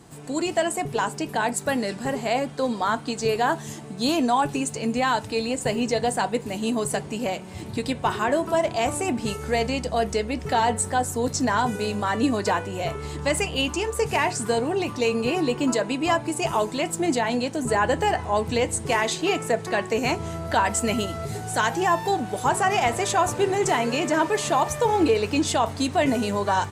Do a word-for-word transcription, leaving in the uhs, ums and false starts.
पूरी तरह से प्लास्टिक कार्ड्स पर निर्भर है तो माफ कीजिएगा, ये नॉर्थ ईस्ट इंडिया आपके लिए सही जगह साबित नहीं हो सकती है, क्योंकि पहाड़ों पर ऐसे भी क्रेडिट और डेबिट कार्ड्स का सोचना बेईमानी हो जाती है। वैसे एटीएम से कैश जरूर निकलेंगे, लेकिन जब भी आप किसी आउटलेट्स में जाएंगे तो ज्यादातर आउटलेट्स कैश ही एक्सेप्ट करते हैं, कार्ड्स नहीं। साथ ही आपको बहुत सारे ऐसे शॉप्स भी मिल जाएंगे जहाँ पर शॉप्स तो होंगे लेकिन शॉपकीपर नहीं होगा।